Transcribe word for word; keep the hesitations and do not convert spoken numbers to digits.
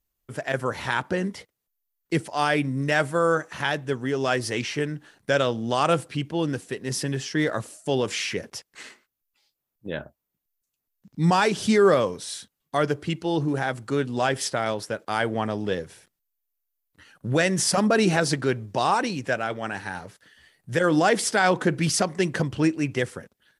have ever happened if I never had the realization that a lot of people in the fitness industry are full of shit. Yeah. My heroes are the people who have good lifestyles that I want to live. When somebody has a good body that I want to have, their lifestyle could be something completely different.